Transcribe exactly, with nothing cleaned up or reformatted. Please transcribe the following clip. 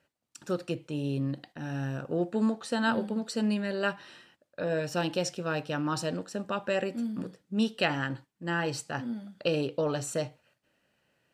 tutkittiin äh, uupumuksena, mm. uupumuksen nimellä. Äh, sain keskivaikean masennuksen paperit, mm. mutta mikään näistä mm. ei ole se